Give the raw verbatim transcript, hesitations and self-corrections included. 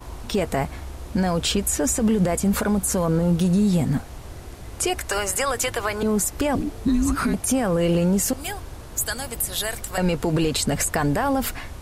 Кета – научиться соблюдать информационную гигиену. Те, кто сделать этого не успел, не захотел или не сумел, становятся жертвами публичных скандалов